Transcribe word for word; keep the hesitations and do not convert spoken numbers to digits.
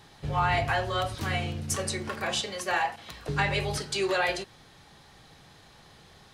Why I love playing sensory percussion is that I'm able to do what I do